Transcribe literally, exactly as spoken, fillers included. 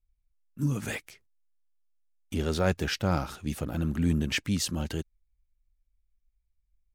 Nur weg!« Ihre Seite stach wie von einem glühenden Spieß Maldrid.